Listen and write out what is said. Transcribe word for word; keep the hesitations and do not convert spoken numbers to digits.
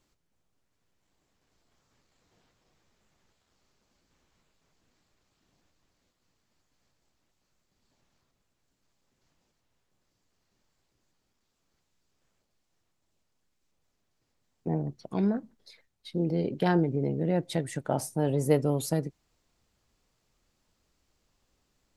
Evet ama şimdi gelmediğine göre yapacak bir şey yok. Aslında Rize'de olsaydık